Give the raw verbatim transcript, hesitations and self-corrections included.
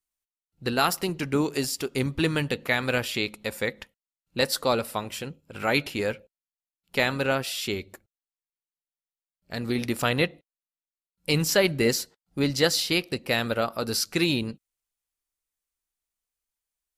The last thing to do is to implement a camera shake effect. Let's call a function right here, camera shake, and we'll define it. Inside this, we'll just shake the camera or the screen